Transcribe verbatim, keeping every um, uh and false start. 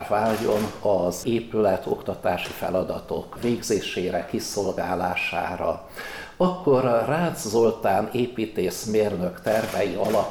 váljon az épület oktatási feladatok végzésére, kiszolgálására, akkor Rácz Zoltán építészmérnök tervei alapján